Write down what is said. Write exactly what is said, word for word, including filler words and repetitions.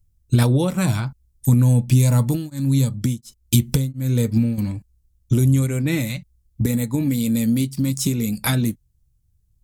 Lawote onongo pyera abongwen wiye abic i peny me leb munu. Lunyodone bene gumine mic me ciling alip